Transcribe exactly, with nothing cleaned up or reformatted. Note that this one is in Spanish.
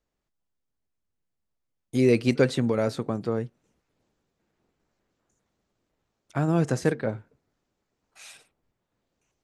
Y de Quito al Chimborazo, ¿cuánto hay? Ah, no, está cerca.